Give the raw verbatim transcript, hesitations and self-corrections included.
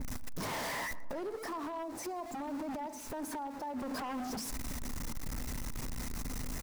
Öyle bir kahvaltı yapmak ve gerçekten saatlerce kalkıp